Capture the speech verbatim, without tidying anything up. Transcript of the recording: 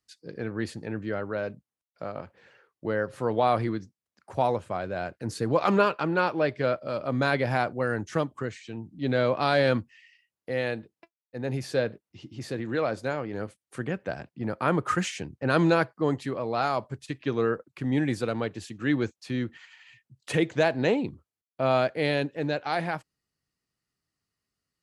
in a recent interview I read, uh, where for a while he would qualify that and say, well, I'm not, I'm not like a, a MAGA hat wearing Trump Christian, you know, I am. And, and then he said, he, he said, he realized now, you know, forget that, you know, I'm a Christian and I'm not going to allow particular communities that I might disagree with to take that name. Uh, and, and that I have